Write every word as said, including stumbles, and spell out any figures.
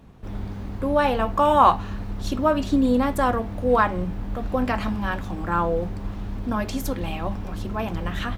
ด้วยแล้วก็คิดว่าวิธีนี้น่าจะรบกวนรบกวนการทำงานของเราน้อยที่สุดแล้วหมอคิดว่าอย่างนั้นนะคะ